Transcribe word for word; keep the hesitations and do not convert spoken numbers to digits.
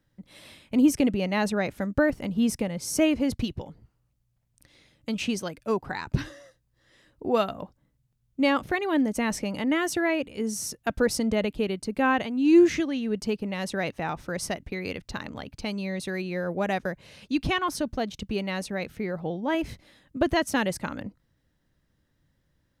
and he's going to be a Nazirite from birth, and he's going to save his people. And she's like, oh crap. Whoa. Now, for anyone that's asking, a Nazirite is a person dedicated to God, and usually you would take a Nazirite vow for a set period of time, like ten years or a year or whatever. You can also pledge to be a Nazirite for your whole life, but that's not as common.